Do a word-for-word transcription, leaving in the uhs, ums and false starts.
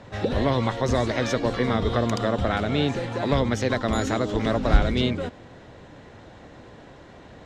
اللهم احفظها بحفظك واكرمها بكرمك يا رب العالمين. اللهم اسعدك ما اسعدتهم يا رب العالمين.